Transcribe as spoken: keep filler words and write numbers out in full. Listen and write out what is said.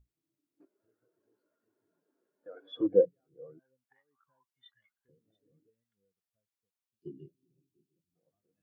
so that your limit.